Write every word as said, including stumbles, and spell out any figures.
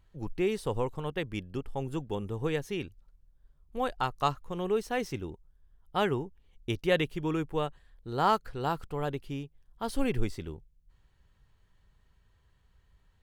গোটেই চহৰখনতে বিদ্যুৎ সংযোগ বন্ধ হৈ আছিল। মই আকাশখনলৈ চাইছিলো আৰু এতিয়া দেখিবলৈ পোৱা লাখ লাখ তৰা দেখি আচৰিত হৈছিলোঁ।